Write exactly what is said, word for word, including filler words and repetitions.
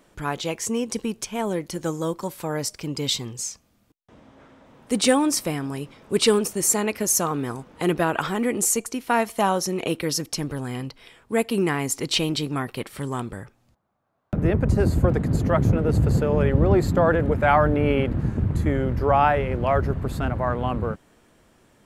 projects need to be tailored to the local forest conditions. The Jones family, which owns the Seneca Sawmill and about one hundred sixty-five thousand acres of timberland, recognized a changing market for lumber. The impetus for the construction of this facility really started with our need to dry a larger percent of our lumber.